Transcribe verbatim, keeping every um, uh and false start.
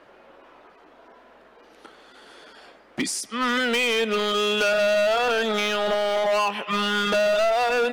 بسم الله الرحمن